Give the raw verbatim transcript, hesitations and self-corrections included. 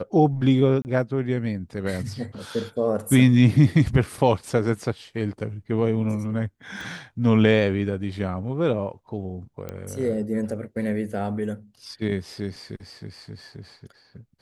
obbligatoriamente, penso. Per forza. Quindi per forza, senza scelta, perché poi uno non è, non le evita, diciamo, però comunque Sì, eh, diventa proprio inevitabile. sì, sì, sì, sì, sì, sì, sì, sì.